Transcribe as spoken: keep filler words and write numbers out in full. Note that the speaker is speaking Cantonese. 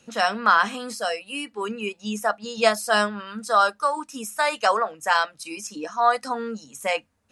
長馬興瑞於本月二十二日上午在高鐵西九龍站主持開通儀式